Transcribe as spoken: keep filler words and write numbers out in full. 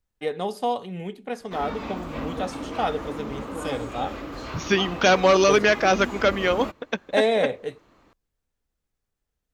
não só muito impressionado, como muito assustado, pra ser bem sincero, tá? Sim, o cara mora lá na minha casa com o caminhão. É,